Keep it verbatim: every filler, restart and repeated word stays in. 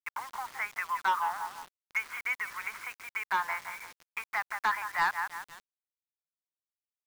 bons conseils de vos parents, décidez de vous laisser guider par la vie, étape par étape.